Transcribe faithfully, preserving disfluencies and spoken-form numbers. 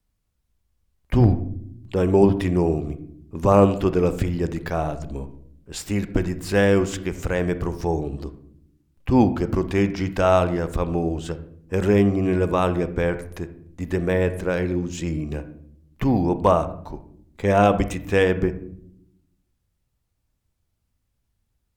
Tu, dai molti nomi, vanto della figlia di Cadmo, stirpe di Zeus che freme profondo, tu che proteggi Italia famosa e regni nelle valli aperte di Demetra e Leusina, tu, o Bacco, che abiti Tebe